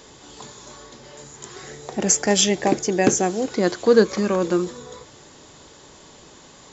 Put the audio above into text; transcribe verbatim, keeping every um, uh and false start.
расскажи как тебя зовут и откуда ты родом.